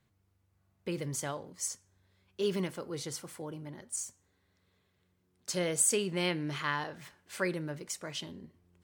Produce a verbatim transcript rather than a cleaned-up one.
be themselves, even if it was just for forty minutes. To see them have freedom of expression